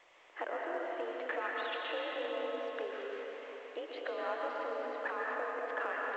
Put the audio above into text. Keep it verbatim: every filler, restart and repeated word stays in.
Feet crouched straight in space. Each glove assumes power of its kind.